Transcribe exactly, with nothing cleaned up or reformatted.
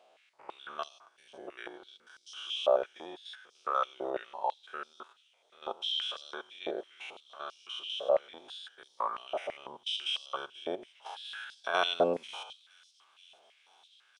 societies that are very often societies, societies, international society, and